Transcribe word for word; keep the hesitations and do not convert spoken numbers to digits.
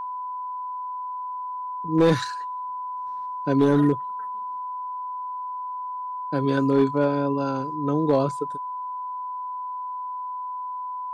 Né? A minha, no- a minha noiva, ela não gosta